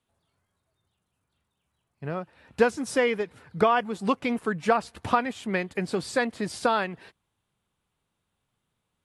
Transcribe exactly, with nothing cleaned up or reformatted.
You know, it doesn't say that God was looking for just punishment and so sent his son